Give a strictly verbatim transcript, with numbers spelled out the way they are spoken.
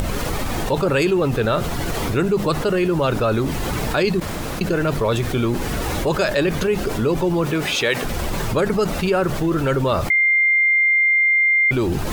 ఒక రైలు వంతెన, రెండు కొత్త రైలు మార్గాలు, ఐదు నవీకరణ ప్రాజెక్టులు, ఒక ఎలక్ట్రిక్ లోకోమోటివ్ షెడ్, వడ్బగ్తియార్పూర్ నడుమ